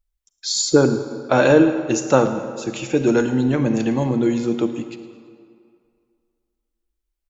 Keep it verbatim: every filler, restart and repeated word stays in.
Seul Al est stable, ce qui fait de l'aluminium un élément monoisotopique.